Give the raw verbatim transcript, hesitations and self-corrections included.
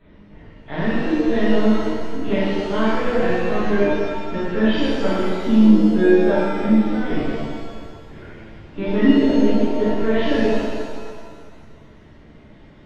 As the sail gets slacker and slacker, the pressure from the steam builds up inside. Eventually, the pressure